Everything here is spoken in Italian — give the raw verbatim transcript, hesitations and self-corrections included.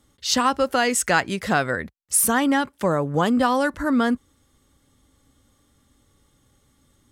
Shopify's got you covered. Sign up for a one dollar per month